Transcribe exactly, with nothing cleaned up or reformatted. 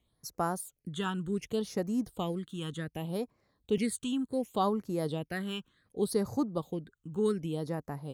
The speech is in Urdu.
اس پاس جان بوجھ کر شدید فاؤل کیا جاتا ہے تو جس ٹیم کو فاؤل کیا جاتا ہے اسے خود بخود گول دیا جاتا ہے۔